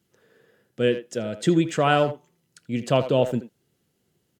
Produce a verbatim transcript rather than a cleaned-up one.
But uh, two-week trial, Utah Dolphin